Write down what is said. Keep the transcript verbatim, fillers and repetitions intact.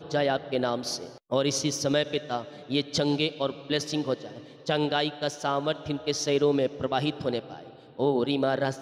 जाए आपके नाम से। और इसी समय पिता ये चंगे और ब्लेसिंग हो जाए, चंगाई का सामर्थ्य इनके शरीरों में प्रवाहित होने पाए। ओ रीमा